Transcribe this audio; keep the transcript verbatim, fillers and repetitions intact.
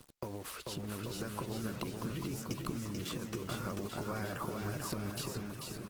obufuki nibuza kuba omuti guri kukumi n'eshatu ahabwokuba hariho omwatsi mukye.